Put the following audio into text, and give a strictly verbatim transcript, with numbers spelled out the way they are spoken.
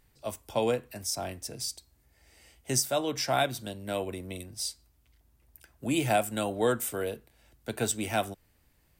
of poet and scientist. His fellow tribesmen know what he means. We have no word for it because we have